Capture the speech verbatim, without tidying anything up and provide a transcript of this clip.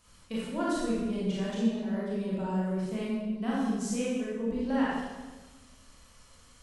If once we begin judging and arguing about everything, nothing sacred will be left.